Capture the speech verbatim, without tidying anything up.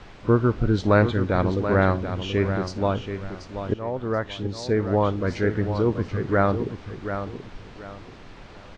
Burger put his lantern down on the ground and shaded its light in all directions save one by draping his overcoat round it.